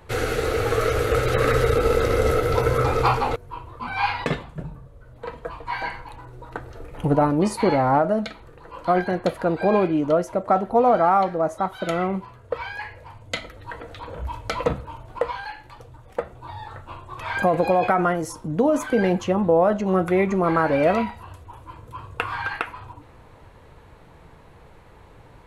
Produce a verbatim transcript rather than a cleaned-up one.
Vou dar uma misturada. Olha, ele tá ficando colorido. Ó, isso aqui é por causa do coloral, do açafrão. Ó, vou colocar mais duas pimentinhas bode, uma verde e uma amarela.